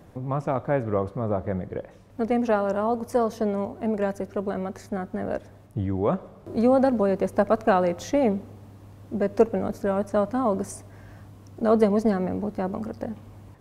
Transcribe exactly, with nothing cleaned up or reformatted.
Mazāk aizbrauks, mazāk emigrēs. Nu, diemžēl ar algu celšanu emigrācijas problēmu atrisināt nevar. Jo? Jo darbojoties tāpat kā līdz šīm, bet turpinot strauji celt algas, daudziem uzņēmumiem būtu jābankrotē.